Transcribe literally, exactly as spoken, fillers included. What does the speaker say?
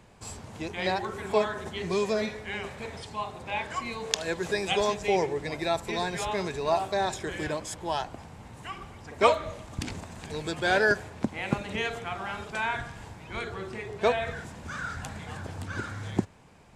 Getting okay, that foot moving. Pick a spot in the back seal. Everything's That's going forward. Easy. We're going to get off the line of scrimmage a lot faster if we don't squat. Go. Go. A little bit better. Hand on the hip, not around the back. Good. Rotate the bag. Go.